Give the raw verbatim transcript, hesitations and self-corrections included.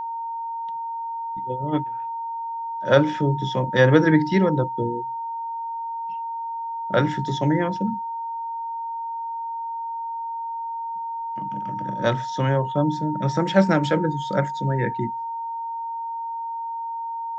يا راجل، ألف وتسعمية يعني بدري بكتير ولا ب ألف وتسعمية مثلا؟ ألف وتسعمية وخمسة، أصل أنا مش حاسس إنها مش قبل ألف وتسعمية أكيد.